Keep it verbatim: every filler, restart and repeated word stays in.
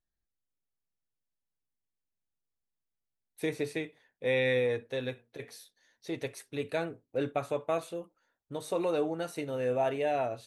Sí, sí, sí. Eh, te, le- te ex- sí, te explican el paso a paso, no solo de una, sino de varias.